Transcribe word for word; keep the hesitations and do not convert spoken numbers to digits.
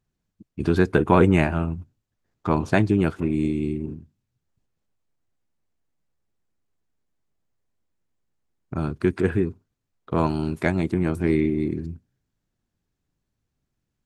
thì tôi sẽ tự coi ở nhà hơn. Còn sáng chủ nhật thì ờ, cứ cứ còn cả ngày chủ nhật thì